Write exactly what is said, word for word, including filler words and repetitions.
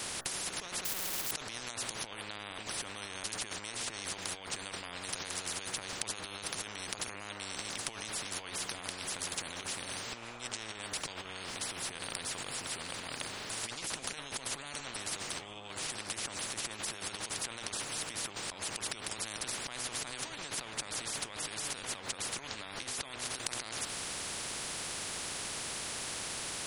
Sytuacja jest bardzo stabilna, spokojna, funkcjonuje życie w mieście i w obwodzie normalnie, tak jak zazwyczaj, poza dodatkowymi patrolami i policji, i wojska, nic nadzwyczajnego się nie dzieje, szkoły, instytucje państwowe funkcjonują normalnie. W Winnickim Okręgu Konsularnym jest około siedemdziesiąt tysięcy według oficjalnego spisu osób polskiego pochodzenia. To jest państwo w stanie wojny cały czas i sytuacja jest cały czas trudna i stąd taka